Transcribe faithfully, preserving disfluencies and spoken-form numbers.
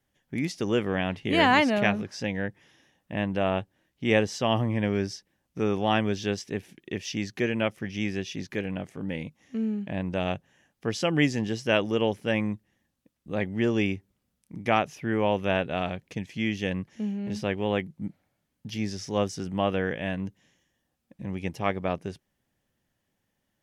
who used to live around here. Yeah, He's I know. a Catholic singer. And uh, he had a song, and it was the line was just, if if she's good enough for Jesus, she's good enough for me. Mm. And uh, for some reason, just that little thing, like, really got through all that uh, confusion. Mm-hmm. It's like, well, like, Jesus loves his mother, and and we can talk about this